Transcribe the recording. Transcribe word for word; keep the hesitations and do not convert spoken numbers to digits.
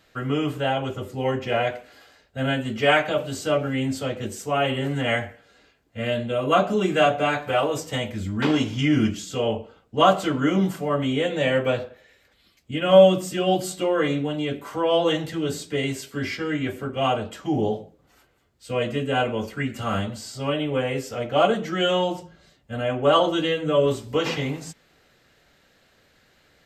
remove that with a floor jack. Then I had to jack up the submarine so I could slide in there. And uh, luckily that back ballast tank is really huge, so lots of room for me in there. But you know, it's the old story, when you crawl into a space, for sure you forgot a tool. So I did that about three times. So anyways, I got it drilled and I welded in those bushings.